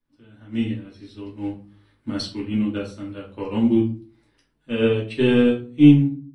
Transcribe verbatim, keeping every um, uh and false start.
همه عزیزان و مسئولین و دستاندرکاران بود که این